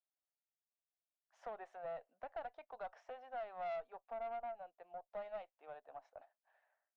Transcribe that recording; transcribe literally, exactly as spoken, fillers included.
そうですね。だから結構学生時代は酔っ払わないなんてもったいないって言われてましたね。